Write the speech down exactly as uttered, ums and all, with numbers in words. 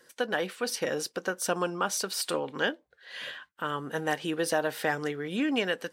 the knife was his, but that someone must have stolen it, um, and that he was at a family reunion at the